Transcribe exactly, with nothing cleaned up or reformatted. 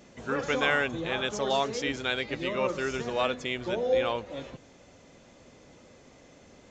group in there, and, and it's a long season. I think if you go through, there's a lot of teams that, you know,